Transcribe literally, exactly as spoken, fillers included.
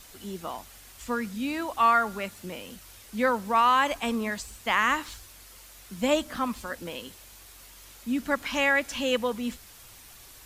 evil, for you are with me. Your rod and your staff, they comfort me. You prepare a table before